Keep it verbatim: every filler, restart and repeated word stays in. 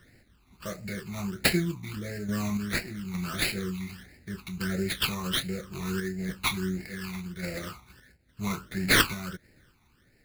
Got that number two be later on this evening. I'll show you if the baddies charged up while they went through and uh, went through the spot.